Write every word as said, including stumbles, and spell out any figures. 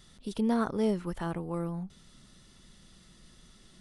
He cannot live without a world.